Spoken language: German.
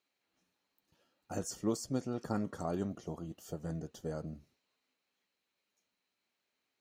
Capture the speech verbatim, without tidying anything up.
Als Flussmittel kann Kaliumchlorid verwendet werden.